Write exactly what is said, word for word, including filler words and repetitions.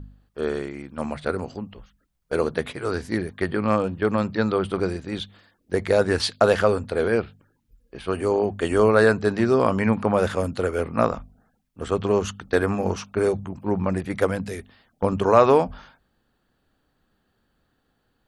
eh, y nos marcharemos juntos. Pero lo que te quiero decir es que yo no, yo no entiendo esto que decís de que ha, des, ha dejado entrever. Eso yo, que yo lo haya entendido, a mí nunca me ha dejado entrever nada. Nosotros tenemos, creo que un club magníficamente controlado.